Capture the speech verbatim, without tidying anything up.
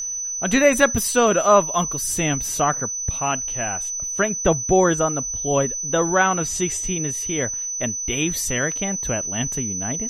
On today's episode of Uncle Sam's Soccer Podcast, Frank de Boer is unemployed, the round of sixteen is here, and Dave Sarachan to Atlanta United?